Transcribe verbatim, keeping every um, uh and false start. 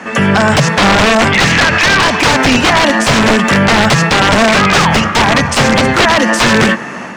Uh, uh, yes, I do. I got the attitude. Uh, uh, the attitude of gratitude.